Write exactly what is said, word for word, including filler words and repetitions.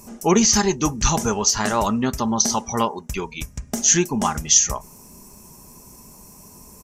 ओडिशा रे दुग्ध व्यवसाय अन्यतम सफल उद्योगी श्री कुमार मिश्र।